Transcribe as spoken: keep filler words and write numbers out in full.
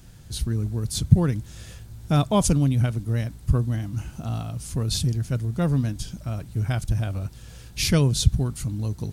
is really worth supporting. Uh, often when you have a grant program uh, for a state or federal government, uh, you have to have a show of support from local